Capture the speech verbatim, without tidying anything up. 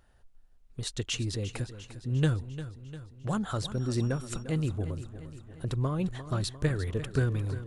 Mister Cheesacre, no. One husband is enough for any woman, and mine lies buried at Birmingham.